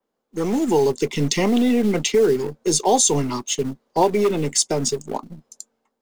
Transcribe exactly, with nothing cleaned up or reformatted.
Removal of the contaminated material is also an option, albeit an expensive one.